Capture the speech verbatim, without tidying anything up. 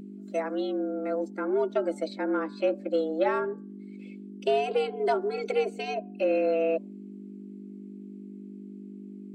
que a mí me gusta mucho, que se llama Jeffrey Young, que él en dos mil trece... Eh,